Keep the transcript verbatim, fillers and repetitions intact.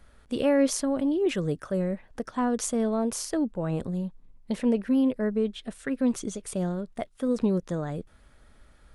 The air is so unusually clear, the clouds sail on so buoyantly, and from the green herbage a fragrance is exhaled that fills me with delight.